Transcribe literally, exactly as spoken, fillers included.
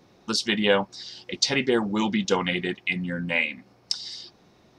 this video, a teddy bear will be donated in your name.